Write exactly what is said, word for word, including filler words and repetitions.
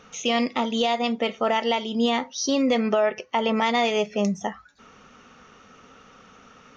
acción aliada en perforar la línea Hindenburg alemana de defensa.